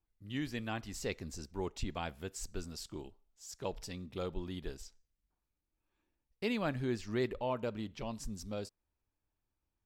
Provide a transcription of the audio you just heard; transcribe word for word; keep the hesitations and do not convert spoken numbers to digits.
News in ninety seconds is brought to you by Wits Business School, sculpting global leaders. Anyone who has read R W Johnson's most